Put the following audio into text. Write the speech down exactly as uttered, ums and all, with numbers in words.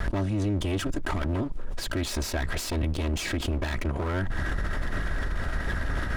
While he's engaged with the cardinal, screeched the sacristan again, shrieking back in horror.